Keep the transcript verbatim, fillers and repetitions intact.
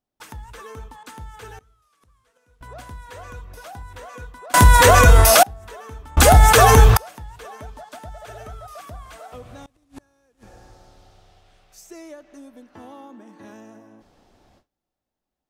Se at du vil ha meg her.